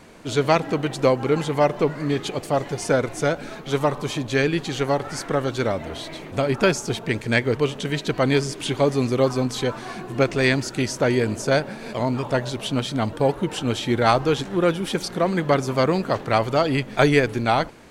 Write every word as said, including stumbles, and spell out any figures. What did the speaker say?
Że warto być dobrym, że warto mieć otwarte serce, że warto się dzielić i że warto sprawiać radość. No i to jest coś pięknego, bo rzeczywiście Pan Jezus przychodząc, rodząc się w betlejemskiej stajence, On także przynosi nam pokój, przynosi radość. Urodził się w skromnych bardzo warunkach, prawda? I, a jednak